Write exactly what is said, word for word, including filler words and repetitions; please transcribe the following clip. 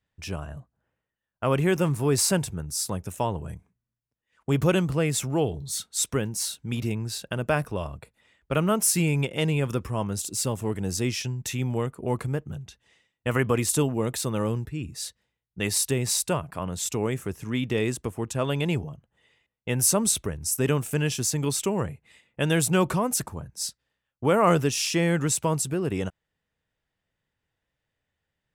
Gile. I would hear them voice sentiments like the following. We put in place roles, sprints, meetings, and a backlog, but I'm not seeing any of the promised self-organization, teamwork, or commitment. Everybody still works on their own piece. They stay stuck on a story for three days before telling anyone. In some sprints, they don't finish a single story, and there's no consequence. Where are the shared responsibility and